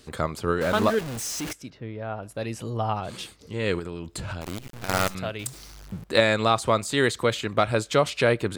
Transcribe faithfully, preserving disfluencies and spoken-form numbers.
come through. And one hundred sixty-two lo- yards. That is large. Yeah, with a little tutty. Um, tutty. And last one, serious question, but has Josh Jacobs